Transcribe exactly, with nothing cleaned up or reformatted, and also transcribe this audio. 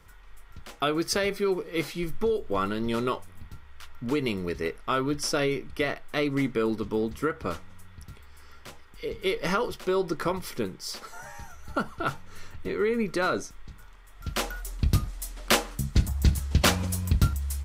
I would say if you're if you've bought one and you're not winning with it, I would say get a rebuildable dripper. It, it helps build the confidence. It really does.